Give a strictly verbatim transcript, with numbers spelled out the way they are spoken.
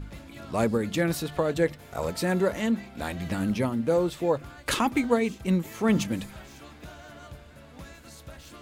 Library Genesis Project, Alexandra, and ninety-nine John Does for copyright infringement